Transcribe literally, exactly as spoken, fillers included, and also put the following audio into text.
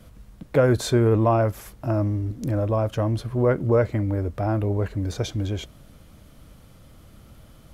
go to a live, um, you know, live drums, if we're work, working with a band or working with a session musician.